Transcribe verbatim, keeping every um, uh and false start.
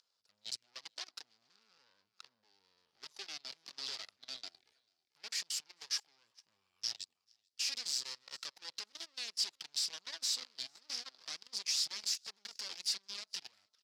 не избивали танками, но как бы выходили на нуля. В общем, суровая школа жизни. Через какое-то время те, кто не сломался и выжил, они зачислялись в подготовительный отряд.